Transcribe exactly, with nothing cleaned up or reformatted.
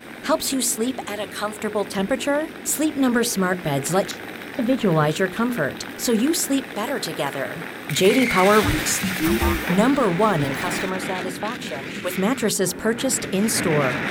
helps you sleep at a comfortable temperature. Sleep Number smart beds let you visualize your comfort, so you sleep better together. J D Power ranks number one in customer satisfaction with mattresses purchased in-store.